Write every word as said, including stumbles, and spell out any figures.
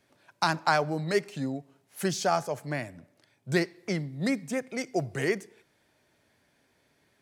and I will make you fishers of men. They immediately obeyed.